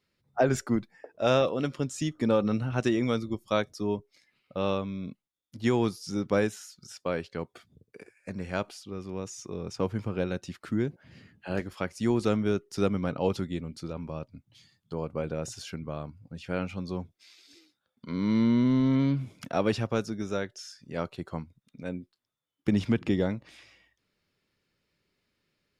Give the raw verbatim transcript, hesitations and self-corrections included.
Alles gut. Äh, und im Prinzip, genau, dann hat er irgendwann so gefragt, so, ähm, jo, weil es, es war, ich glaube, Ende Herbst oder sowas, äh, es war auf jeden Fall relativ kühl. Dann hat er gefragt, jo, sollen wir zusammen in mein Auto gehen und zusammen warten dort, weil da ist es schön warm. Und ich war dann schon so, mm, aber ich habe halt so gesagt, ja, okay, komm. Dann bin ich mitgegangen.